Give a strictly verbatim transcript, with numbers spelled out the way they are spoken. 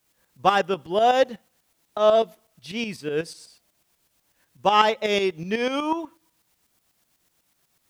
by the blood of Jesus, by a new